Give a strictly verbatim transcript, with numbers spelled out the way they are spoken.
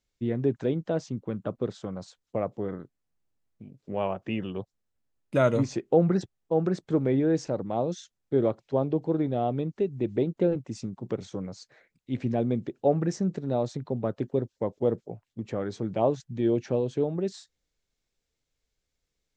Piden de treinta a cincuenta personas para poder como abatirlo. Claro. Dice, hombres, hombres promedio desarmados, pero actuando coordinadamente de veinte a veinticinco personas. Y finalmente, hombres entrenados en combate cuerpo a cuerpo, luchadores soldados de ocho a doce hombres,